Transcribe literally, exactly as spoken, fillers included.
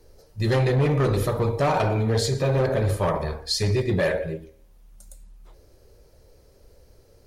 Divenne membro di facoltà all'Università della California, sede di Berkeley.